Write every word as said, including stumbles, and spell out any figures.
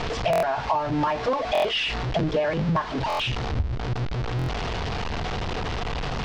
era are Michael Esch and Gary McIntosh.